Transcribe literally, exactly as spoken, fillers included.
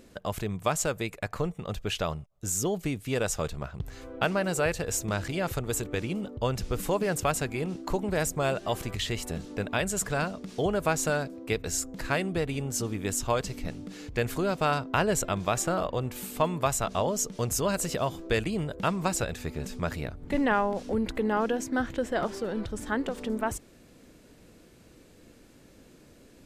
auf dem Wasserweg erkunden und bestaunen, so wie wir das heute machen. An meiner Seite ist Maria von Visit Berlin und bevor wir ins Wasser gehen, gucken wir erstmal auf die Geschichte. Denn eins ist klar, ohne Wasser gäbe es kein Berlin, so wie wir es heute kennen. Denn früher war alles am Wasser und vom Wasser aus und so hat sich auch Berlin am Wasser entwickelt, Maria. Genau, und genau das macht es ja auch so interessant auf dem Wasser.